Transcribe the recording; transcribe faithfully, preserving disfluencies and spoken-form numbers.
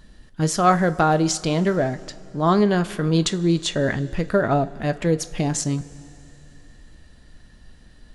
I saw her body stand erect, long enough for me to reach her and pick her up after its passing.